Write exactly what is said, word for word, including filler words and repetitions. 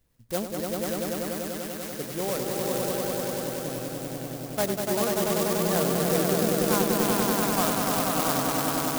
Don't, don't, don't, don't, don't, don't, but yours. But it's yours,